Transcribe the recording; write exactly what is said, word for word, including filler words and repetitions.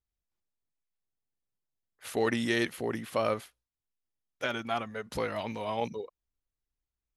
forty-eight, forty-five. That is not a mid player. I don't know. I don't know.